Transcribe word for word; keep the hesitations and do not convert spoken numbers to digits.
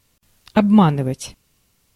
обманывать